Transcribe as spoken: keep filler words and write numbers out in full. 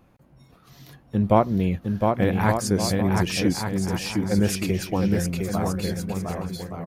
In botany, in botany, an axis means a shoot, means a shoot. In this case, one. In this case, one.